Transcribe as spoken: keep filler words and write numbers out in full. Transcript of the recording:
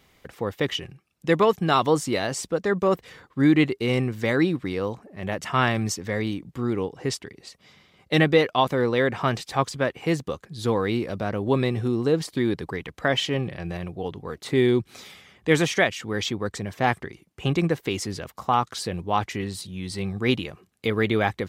for fiction. They're both novels, yes, but they're both rooted in very real and at times very brutal histories. In a bit, author Laird Hunt talks about his book, Zori, about a woman who lives through the Great Depression and then World War Two. There's a stretch where she works in a factory, painting the faces of clocks and watches using radium, a radioactive